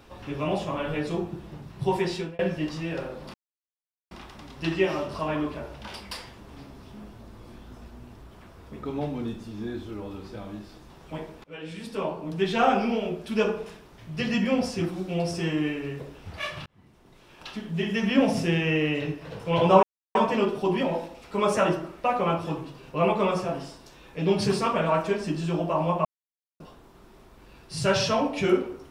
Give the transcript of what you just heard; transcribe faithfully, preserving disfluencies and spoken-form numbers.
mais vraiment sur un réseau professionnel dédié, euh, dédié à un travail local. Et comment monétiser ce genre de service? Oui, ben justement. Donc déjà, nous, on, tout dès le début, on s'est... Dès le début, on s'est... On a orienté notre produit en, comme un service, pas comme un produit, vraiment comme un service. Et donc c'est simple, à l'heure actuelle, c'est dix euros par mois par mois. Sachant que